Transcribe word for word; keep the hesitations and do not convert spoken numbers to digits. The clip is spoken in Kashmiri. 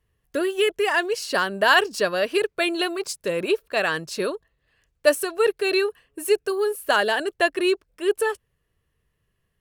تُہۍ ییٚتہ امہ شاندار جوٲہِر پینڈلمٕچ تعریف کران چھِوٕ، تصور کٔرو ز تہنٛز سالانہٕ تقریب کۭژاہ